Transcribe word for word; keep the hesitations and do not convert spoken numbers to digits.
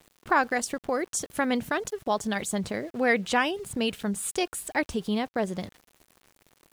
progress report from in front of Walton Art Center, where giants made from sticks are taking up residence.